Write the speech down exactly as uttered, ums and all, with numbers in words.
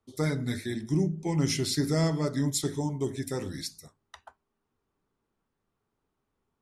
Sostenne che il gruppo necessitava di un secondo chitarrista.